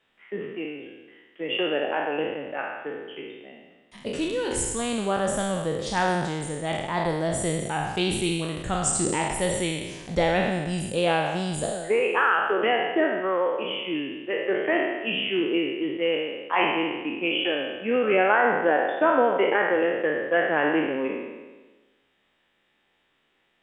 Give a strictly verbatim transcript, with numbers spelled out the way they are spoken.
to to ensure that adolescents access treatment. Can you explain what are some of the challenges that adolescents are facing when it comes to accessing directly these A R Vs? They are. So there are several issues. The, the first issue is, is the identification. You realize that some of the adolescents that are living with